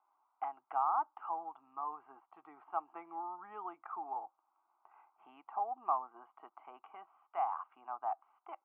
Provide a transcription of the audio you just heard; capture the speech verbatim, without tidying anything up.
And God told Moses to do something really cool. He told Moses to take his staff, you know, that stick